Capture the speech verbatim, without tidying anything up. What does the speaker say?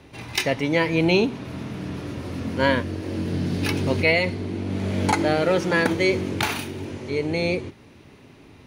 jadinya ini. Nah, oke. Terus nanti ini